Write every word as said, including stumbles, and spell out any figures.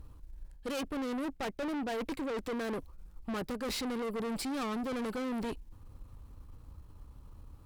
రేపు నేను పట్టణం బయటికి వెళ్తున్నాను. మత ఘర్షణల గురించి ఆందోళనగా ఉంది.